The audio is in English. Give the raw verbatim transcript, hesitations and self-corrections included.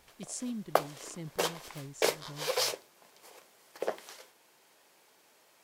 It seemed to be simply a placeholder.